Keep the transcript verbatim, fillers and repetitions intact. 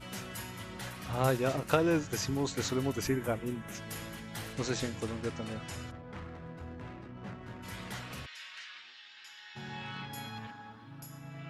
Ah, ya, acá les decimos, les solemos decir gamines. No sé si en Colombia también.